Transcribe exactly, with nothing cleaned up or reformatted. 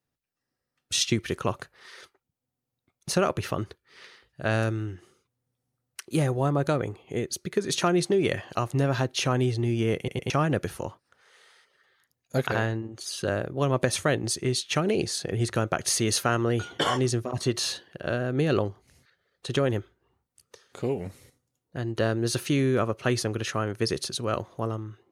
stupid o'clock. So that'll be fun. Um, yeah, why am I going? It's because it's Chinese New Year. I've never had Chinese New Year in China before. Okay. And uh, one of my best friends is Chinese, and he's going back to see his family, and he's invited uh, me along to join him. Cool. And um, there's a few other places I'm going to try and visit as well while I'm